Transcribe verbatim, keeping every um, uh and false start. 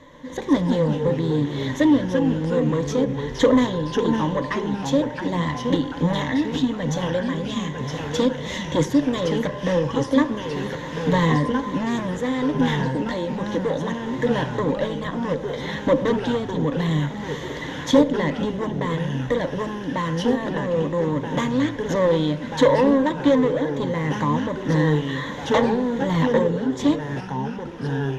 rất là nhiều, bởi vì rất nhiều người, người mới chết. Chỗ này thì có một anh chết là bị ngã khi mà trèo lên mái nhà chết, thì suốt ngày gập đầu khóc lóc, và nhìn ra lúc nào cũng thấy một cái bộ mặt tức là ủ ê não nổi. Một bên kia thì một bà chết là đi buôn bán, tức là buôn bán đồ đồ đan lát. Rồi chỗ góc kia nữa thì là có một uh, ông là ốm chết.